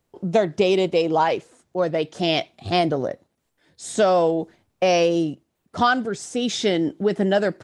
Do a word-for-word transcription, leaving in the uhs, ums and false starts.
their day-to-day life or they can't handle it. So a conversation with another